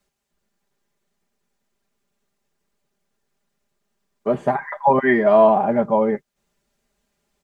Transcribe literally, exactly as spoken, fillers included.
بس حاجة قوية، اه حاجة قوية.